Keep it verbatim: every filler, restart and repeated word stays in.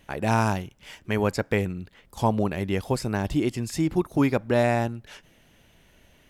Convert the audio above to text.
ขายได้ไม่ว่าจะเป็นข้อมูลไอเดียโฆษณาที่เอเจนซี่พูดคุยกับแบรนด์